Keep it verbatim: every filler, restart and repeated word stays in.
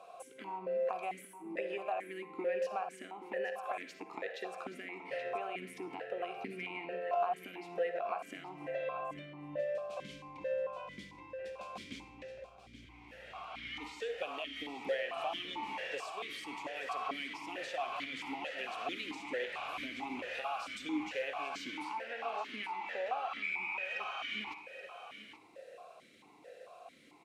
Um, I guess a year that I really grew into myself, and that's credit to the coaches because they really instilled that belief in me, and I started to believe it myself. The Super Netball Grand Final, the Swifts are trying to break Sunshine Coast Lightning's winning streak. They've won the past two championships. I remember walking out on court.